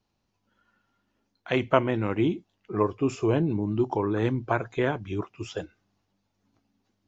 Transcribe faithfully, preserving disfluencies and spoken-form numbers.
Aipamen hori lortu zuen munduko lehen parkea bihurtu zen.